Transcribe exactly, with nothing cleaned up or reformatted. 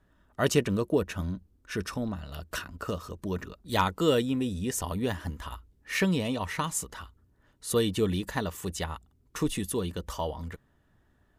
而且整个过程是充满了坎坷和波折。雅各因为以扫怨恨他，声言要杀死他，所以就离开了父家，出去做一个逃亡者。